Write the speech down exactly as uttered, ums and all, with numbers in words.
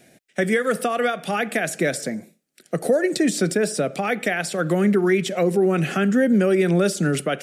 Have you ever thought about podcast guesting? According to Statista, podcasts are going to reach over one hundred million listeners by